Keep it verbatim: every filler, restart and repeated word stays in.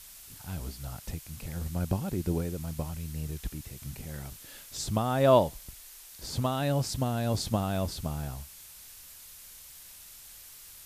I was not taking care of my body the way that my body needed to be taken care of. Smile. Smile, smile, smile, smile.